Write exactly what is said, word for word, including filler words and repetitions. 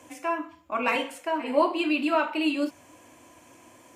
इसका और लाइक्स का। आई होप ये वीडियो आपके लिए यूज